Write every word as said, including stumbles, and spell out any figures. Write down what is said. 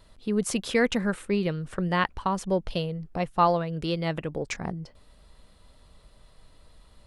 He would secure to her freedom from that possible pain by following the inevitable trend.